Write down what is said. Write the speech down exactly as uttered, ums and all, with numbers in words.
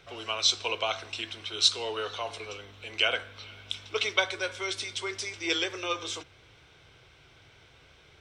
But we managed to pull it back and keep them to a score we were confident in, in getting. Looking back at that first T twenty, the eleven overs from